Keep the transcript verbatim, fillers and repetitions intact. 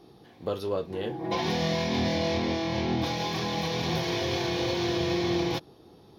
Bardzo ładnie.